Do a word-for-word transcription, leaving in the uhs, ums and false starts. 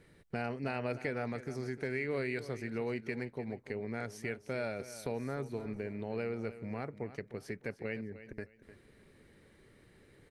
Nada, nada más que, nada más que eso sí te digo, ellos así luego y tienen como que unas ciertas zonas donde no debes de fumar porque pues sí te pueden, te-